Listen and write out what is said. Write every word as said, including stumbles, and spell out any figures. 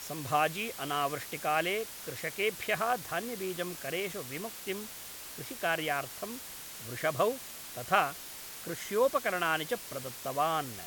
सम्भाजी अनावृष्टिकाले कृषकेभ्यः धान्यबीजं करेषु विमुक्तिं कृषिकार्यार्थं वृषभौ तथा कृष्योपकरणानि च प्रदत्तवान्।